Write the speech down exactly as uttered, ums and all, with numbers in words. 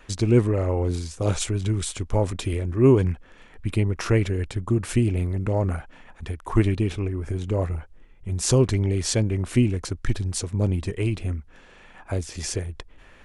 His deliverer was thus reduced to poverty and ruin, became a traitor to good feeling and honour, and had quitted Italy with his daughter, insultingly sending Felix a pittance of money to aid him, as he said,